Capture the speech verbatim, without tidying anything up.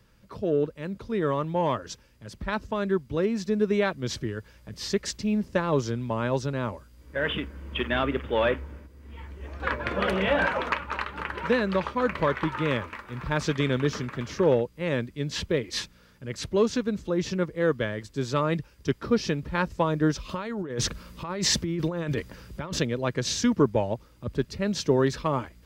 cold and clear on Mars as Pathfinder blazed into the atmosphere at sixteen thousand miles an hour. Parachute should now be deployed. Oh, yeah. Then the hard part began in Pasadena Mission Control and in space. An explosive inflation of airbags designed to cushion Pathfinder's high-risk, high-speed landing, bouncing it like a super ball up to ten stories high.